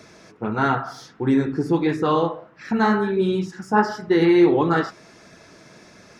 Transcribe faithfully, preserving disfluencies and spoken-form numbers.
그러나 우리는 그 속에서 하나님이 사사시대에 원하시는